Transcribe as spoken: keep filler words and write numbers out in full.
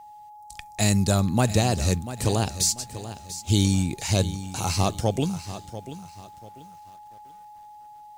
And um, my dad had collapsed. He had a heart problem.